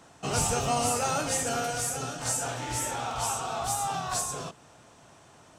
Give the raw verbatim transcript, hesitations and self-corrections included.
استقال من